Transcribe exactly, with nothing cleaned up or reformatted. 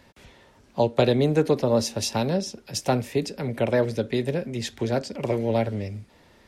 El parament de totes les façanes estan fets amb carreus de pedra disposats regularment.